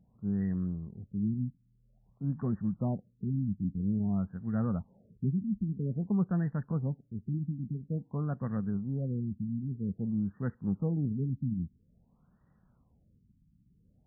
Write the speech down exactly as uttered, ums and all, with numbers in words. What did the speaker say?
eh, pudieran consultar en compañía aseguradora. Nosotros, para conocer cómo están estas cosas, estamos en contacto con la correduría del señor José Luis Suesco. José Luis, buenos días.